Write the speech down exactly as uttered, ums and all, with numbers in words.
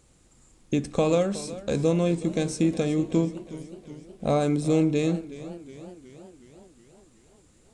it colors. I don't know if you can see it on YouTube. I'm zoomed in.